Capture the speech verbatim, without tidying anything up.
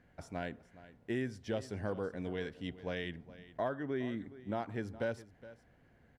last night is Justin Herbert and the way that he played. Arguably not his best